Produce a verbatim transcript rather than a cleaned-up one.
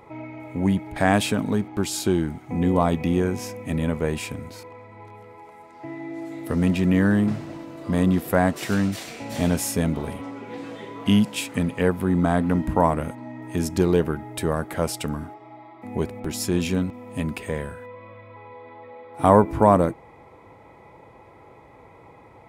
We passionately pursue new ideas and innovations. From engineering, manufacturing, and assembly, each and every Magnum product is delivered to our customer with precision and care. Our product